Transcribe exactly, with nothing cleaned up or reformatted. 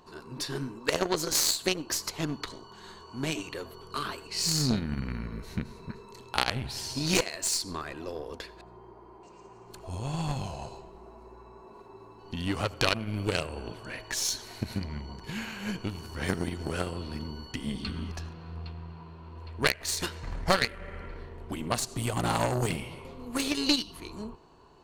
And there was a Sphinx temple made of ice. Hmm. Ice? Yes, my lord. Oh. You have done well, Rex. Very well indeed. Rex, hurry! We must be on our way. We're leaving?